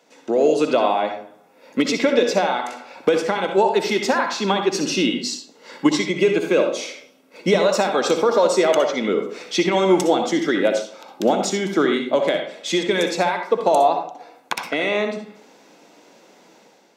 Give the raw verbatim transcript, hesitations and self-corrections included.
rolls a die. I mean, she could attack, but it's kind of, well, if she attacks, she might get some cheese, which she could give to Filch. Yeah, let's have her. So first of all, let's see how far she can move. She can only move one, two, three. That's one, two, three. Okay, she's going to attack the paw, and